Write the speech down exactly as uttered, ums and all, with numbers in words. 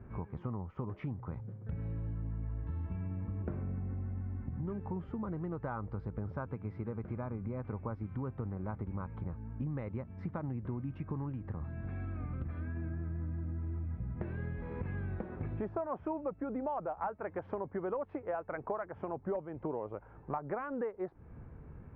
Ecco che sono solo cinque. Non consuma nemmeno tanto se pensate che si deve tirare dietro quasi due tonnellate di macchina. In media si fanno i dodici con un litro. Ci sono S U V più di moda, altre che sono più veloci e altre ancora che sono più avventurose, ma grande esperienza